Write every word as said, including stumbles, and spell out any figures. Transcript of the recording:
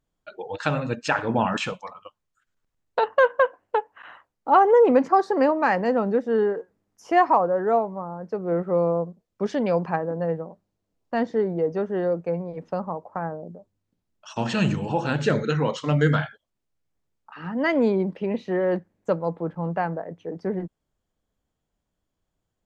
我我看到那个价格望而却步了都。啊，那你们超市没有买那种就是切好的肉吗？就比如说不是牛排的那种，但是也就是给你分好块了的。好像有，我好像见过，但是我从来没买过。啊？那你平时怎么补充蛋白质？就是